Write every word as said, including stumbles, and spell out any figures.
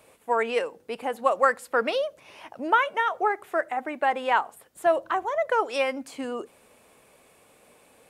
for you, because what works for me might not work for everybody else. So I want to go into